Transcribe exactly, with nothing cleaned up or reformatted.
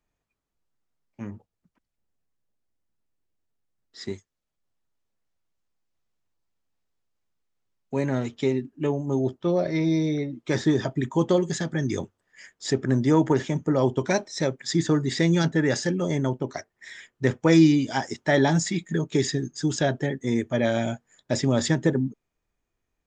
Mm, sí. Bueno, es que lo que me gustó eh, que se aplicó todo lo que se aprendió. Se aprendió, por ejemplo, AutoCAD, se, se hizo el diseño antes de hacerlo en AutoCAD. Después ah, está el ANSYS, creo que se, se usa ter- eh, para la simulación. ter-